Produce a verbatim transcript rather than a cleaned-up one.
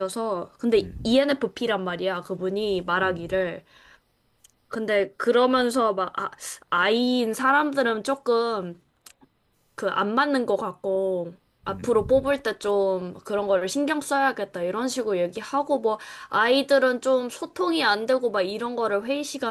여서 근데 음, 이엔에프피란 말이야. 그분이 음, 말하기를. 근데 그러면서 막 아, 아이인 사람들은 조금 그 안 맞는 것 같고 앞으로 음, 뽑을 때 좀 그런 거를 신경 써야겠다 이런 식으로 얘기하고 뭐 아이들은 좀 소통이 안 되고 막 이런 거를 회의 시간